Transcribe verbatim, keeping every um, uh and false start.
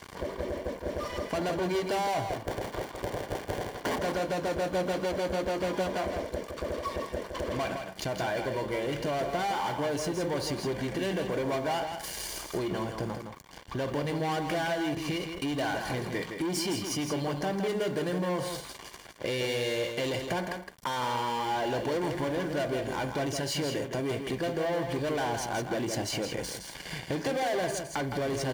Falta poquito. Bueno, ya está, es como que esto acá, acuérdense por cincuenta y tres, lo ponemos acá. Uy, no, esto no. Lo ponemos acá, dije, irá, gente. Y sí, sí, como están viendo, tenemos eh, el stack, a, lo podemos poner también, actualizaciones, también explicando, vamos a explicar las actualizaciones. El tema de las actualizaciones.